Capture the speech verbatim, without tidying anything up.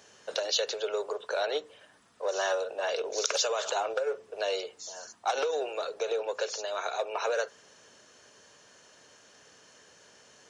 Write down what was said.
እንታ ኢኒሺያቲቭ ዘሎ ግሩፕ ካኒ ወላ ናይ ውልቀ ሰባት ዳምበር ናይ አለው ገሌው መከልት ናይ ማህበራት